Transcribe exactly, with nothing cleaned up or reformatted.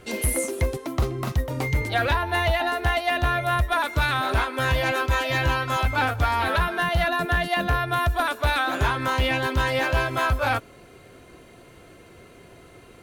It's Yalama, yalama, yalama, papa. Yalama, yalama, yalama, papa. Yalama, yalama, yalama, papa. Yalama, yalama, yalama, papa.